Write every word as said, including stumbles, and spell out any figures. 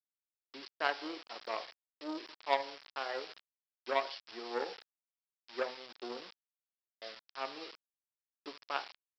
We studied about Wu Hong-tai, George Yeo, Yong Boon, and Hamid Tupac